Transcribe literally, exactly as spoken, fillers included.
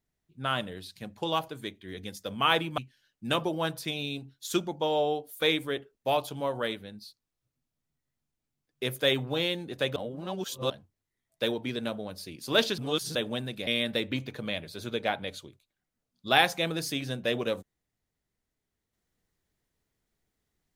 Niners can pull off the victory against the mighty, mighty number one team, Super Bowl favorite Baltimore Ravens. If they win, if they go, they will be the number one seed. So let's just let's say win the game and they beat the Commanders. That's who they got next week. Last game of the season, they would have